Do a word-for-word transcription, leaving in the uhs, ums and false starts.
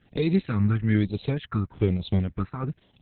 A edição de dois mil e dezesseis, que decorreu na semana passada,